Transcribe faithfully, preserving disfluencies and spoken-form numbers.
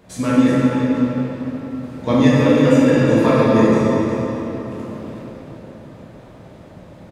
Simamia kwa miaka thelathini na sita niliyofuata ujenzi.